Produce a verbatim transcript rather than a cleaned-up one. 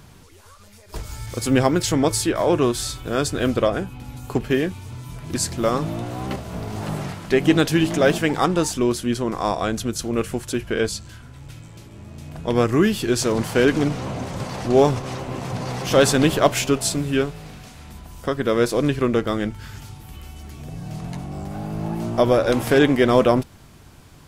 Also wir haben jetzt schon Mods die Autos. Ja, ist ein M drei. Coupé. Ist klar. Der geht natürlich gleich wegen anders los wie so ein A eins mit zweihundertfünfzig P S. Aber ruhig ist er und Felgen. Boah. Scheiße, nicht abstützen hier. Kacke, da wäre es ordentlich runtergegangen. Aber ähm, Felgen genau da.